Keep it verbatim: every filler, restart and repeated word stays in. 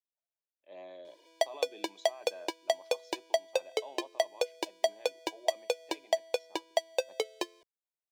آه طلب المساعده لما شخص يطلب مساعده او ما طلبهاش قدمها له، هو محتاج انك تساعده.